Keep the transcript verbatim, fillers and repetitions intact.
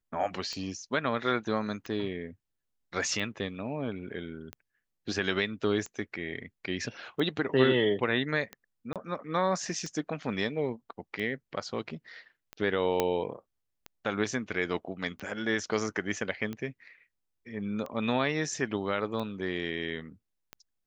No, pues sí, es, bueno, es relativamente reciente, ¿no? El, el, pues el evento este que, que hizo. Oye, pero por, Sí, por ahí me, no, no, no sé si estoy confundiendo o qué pasó aquí, pero tal vez entre documentales, cosas que dice la gente, eh, no, no hay ese lugar donde